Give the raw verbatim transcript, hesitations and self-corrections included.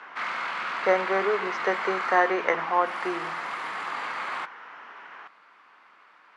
Kangaroo, Mister Teh Tarik and Horti.